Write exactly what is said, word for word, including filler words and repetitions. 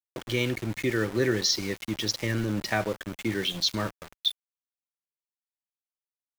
gain computer literacy if you just hand them tablet computers and smartphones.